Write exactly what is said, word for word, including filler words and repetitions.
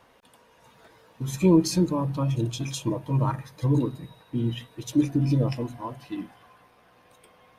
Үсгийн үндсэн тоотой шинэчлэлт модон бар, төмөр үзэг, биер, бичмэл төрлийн олон тоот хийв.